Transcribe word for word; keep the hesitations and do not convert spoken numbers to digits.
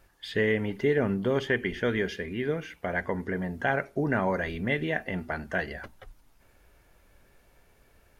Se emitieron dos episodios seguidos para complementar una hora y media en pantalla.